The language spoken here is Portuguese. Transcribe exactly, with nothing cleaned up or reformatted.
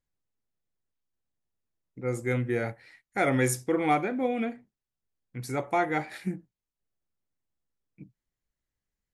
Das gambiarra. Cara, mas por um lado é bom, né? Não precisa pagar.